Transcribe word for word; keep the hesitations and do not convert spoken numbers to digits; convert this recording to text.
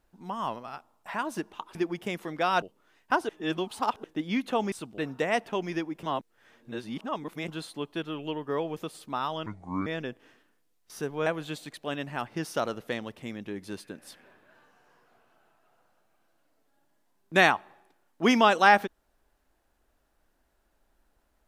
Mom, how is it possible that we came from God? How's it? It looks possible that you told me, and Dad told me that we came up. And as he number man just looked at a little girl with a smile and a grin and said, well, I was just explaining how his side of the family came into existence. Now, we might laugh at